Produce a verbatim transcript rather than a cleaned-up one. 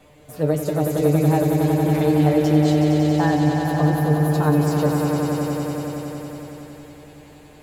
The rest of us do have Green heritage, and obviously this time is just